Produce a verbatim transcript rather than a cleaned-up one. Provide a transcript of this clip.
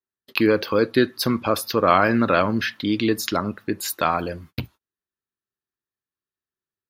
Gehört heute zum pastoralen Raum Steglitz-Lankwitz-Dahlem.